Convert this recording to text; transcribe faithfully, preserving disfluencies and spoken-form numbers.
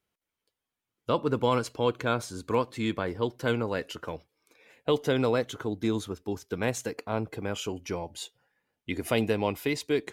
The Up With The Bonnets podcast is brought to you by Hilltown Electrical. Hilltown Electrical deals with both domestic and commercial jobs. You can find them on Facebook